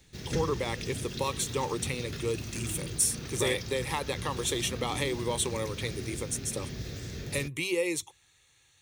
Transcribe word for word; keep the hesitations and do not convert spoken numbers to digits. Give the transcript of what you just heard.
quarterback if the Bucs don't retain a good defense, because right. they they had that conversation about, hey, we've also want to retain the defense and stuff. And B A's